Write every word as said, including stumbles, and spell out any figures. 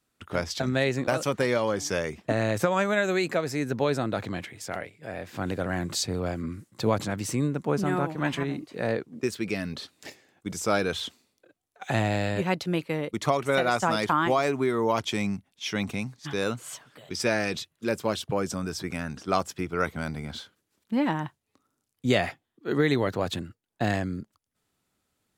question. Amazing. That's well, what they always say. Uh, so my winner of the week, obviously, is the Boys On documentary. Sorry, I finally got around to um, to watching. Have you seen the Boys On no, documentary? Uh, this weekend, we decided. Uh, you had to make a. We talked about it last night time. While we were watching Shrinking. Still, oh, so good. We said, "Let's watch the Boys On this weekend." Lots of people recommending it. Yeah, yeah, really worth watching. Um,